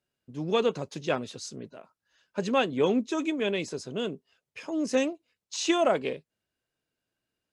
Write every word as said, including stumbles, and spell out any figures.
누구와도 다투지 않으셨습니다. 하지만 영적인 면에 있어서는 평생 치열하게